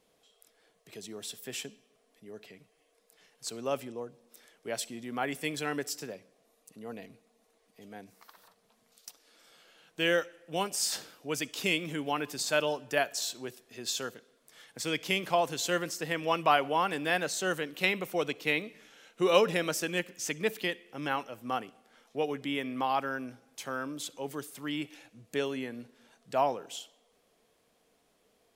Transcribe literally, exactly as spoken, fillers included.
because you are sufficient and you are King. And so we love you, Lord. We ask you to do mighty things in our midst today. In your name, amen. There once was a king who wanted to settle debts with his servant. And so the king called his servants to him one by one, and then a servant came before the king who owed him a significant amount of money, what would be in modern terms over three billion dollars.